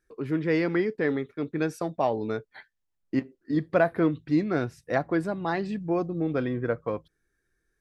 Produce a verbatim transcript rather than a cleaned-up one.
O Jundiaí é meio termo entre Campinas e São Paulo, né? E ir pra Campinas é a coisa mais de boa do mundo ali em Viracopos.